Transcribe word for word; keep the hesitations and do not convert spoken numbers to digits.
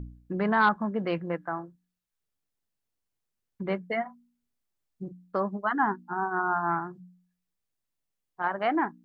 बिना आंखों के देख लेता हूँ। देखते हैं। तो हुआ ना। हाँ। हार गए ना।